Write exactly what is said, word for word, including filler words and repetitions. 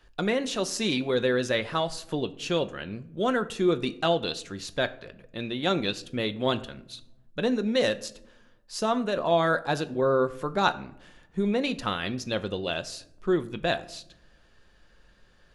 A man shall see where there is a house full of children, one or two of the eldest respected, and the youngest made wantons, but in the midst some that are, as it were, forgotten, who many times, nevertheless, prove the best.